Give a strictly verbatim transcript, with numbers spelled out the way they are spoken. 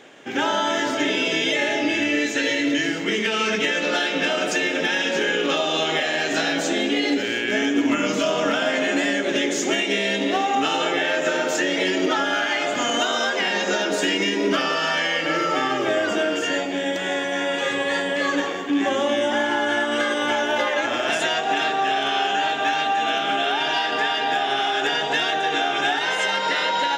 Nicely and easily do we go together like notes in a measure, long as I'm singing, and the world's alright and everything's swinging, long as I'm singing mine, long as I'm singing mine, long as I'm singing mine.